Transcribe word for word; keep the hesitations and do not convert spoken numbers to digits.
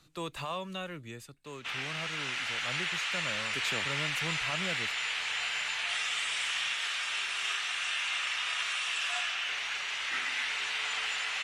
또 다음 날을 위해서 또 좋은 하루를 이제 만들고 싶잖아요. 그렇죠. 그러면 좋은 밤이야 돼.